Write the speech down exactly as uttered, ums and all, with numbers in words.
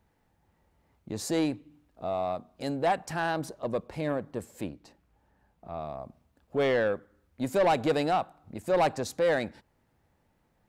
You see, uh, in that times of apparent defeat, uh, where you feel like giving up, you feel like despairing,